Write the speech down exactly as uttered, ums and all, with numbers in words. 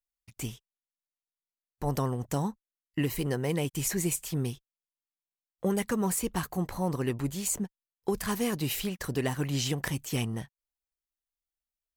Pendant longtemps, le phénomène a été sous-estimé. On a commencé par comprendre le bouddhisme au travers du filtre de la religion chrétienne.